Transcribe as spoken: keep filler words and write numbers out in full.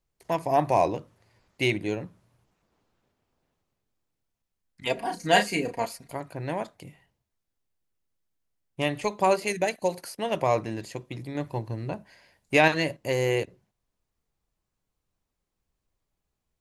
falan pahalı diyebiliyorum. Yaparsın, her şeyi yaparsın kanka, ne var ki? Yani çok pahalı şeydi. Belki koltuk kısmına da pahalı değildir. Çok bilgim yok o konuda. Yani e,